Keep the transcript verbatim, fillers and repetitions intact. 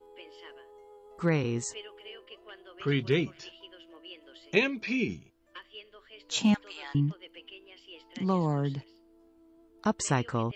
Pensaba. Graze. Pero creo que cuando ves predate. M P. Champion. Lord. Upcycle.